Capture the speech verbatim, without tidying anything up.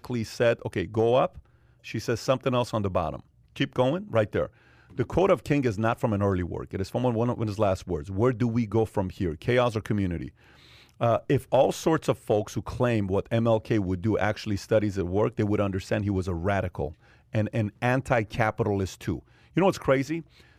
said, okay, go up. She says something else on the bottom. Keep going right there. The quote of King is not from an early work. It is from one of his last words. Where do we go from here? Chaos or community? Uh, if all sorts of folks who claim what M L K would do actually studies at work, they would understand he was a radical and an anti-capitalist too. You know what's crazy?